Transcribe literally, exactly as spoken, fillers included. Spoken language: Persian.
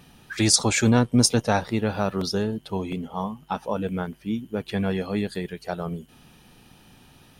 ریزخشونت مثل تحقیر هر روزه، توهینها، افعال منفی و کنایههای غیر کلامی